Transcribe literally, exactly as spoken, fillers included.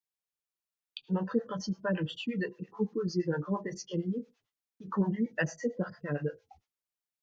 L'entrée principale au sud est composée d'un grand escalier qui conduit à sept arcades.